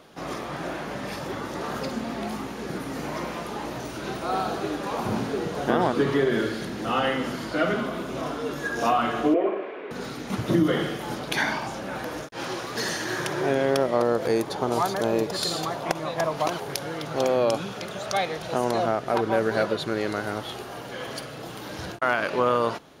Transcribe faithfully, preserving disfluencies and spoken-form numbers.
First ticket is nine seven five four two eight. There are a ton of snakes. Uh, I don't know how. I would never have this many in my house. Alright, well,